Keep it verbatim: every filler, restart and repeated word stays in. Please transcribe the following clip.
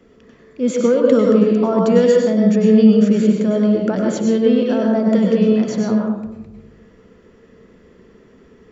It's going to be arduous and draining physically, but it's really a mental game as well.